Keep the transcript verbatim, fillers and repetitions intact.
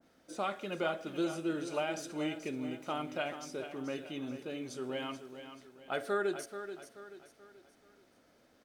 Talking about the visitors last week and the contacts that you're making and things around, I've heard it's